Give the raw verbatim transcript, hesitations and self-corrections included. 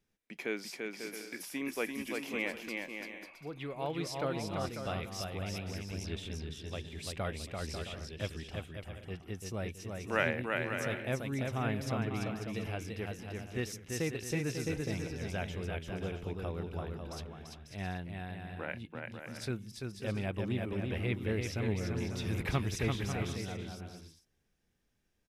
Because, because, because it seems like you just can't, can't, can't. Well, you're always starting off by explaining your position, like you're starting position every time. It's like, right, right, it's like every time somebody that has a different, this, say that, say this is a thing, is actually actually political color blindness, and right, right, right. So, so I mean, I believe it would behave very similarly to the conversation.